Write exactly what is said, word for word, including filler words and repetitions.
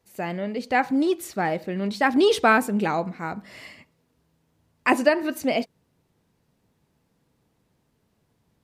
sein und ich darf nie zweifeln und ich darf nie Spaß im Glauben haben. Also dann wird es mir echt